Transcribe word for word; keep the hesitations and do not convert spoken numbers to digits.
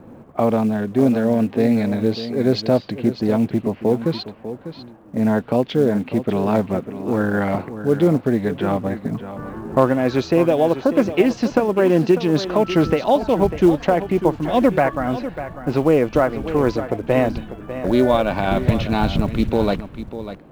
out on there doing their own thing, and it is it is tough to keep the young people focused in our culture and keep it alive. But we're uh, we're doing a pretty good job, I think. Organizers say that while the purpose is to celebrate Indigenous cultures, they also hope to attract people from other backgrounds as a way of driving tourism for the band. We want to have international people like people like.